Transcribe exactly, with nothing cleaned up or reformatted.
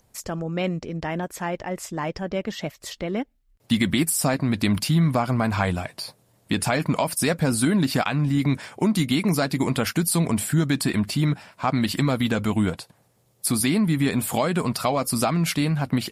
Moment in deiner Zeit als Leiter der Geschäftsstelle? Die Gebetszeiten mit dem Team waren mein Highlight. Wir teilten oft sehr persönliche Anliegen und die gegenseitige Unterstützung und Fürbitte im Team haben mich immer wieder berührt. Zu sehen, wie wir in Freude und Trauer zusammenstehen, hat mich